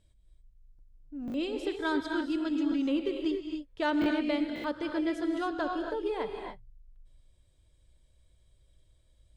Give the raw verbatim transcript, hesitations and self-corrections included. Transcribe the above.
में इस ट्रांसफर गी मंजूरी नेईं दित्ती। क्या मेरे बैंक खाते कन्नै समझौता कीता गेआ ऐ?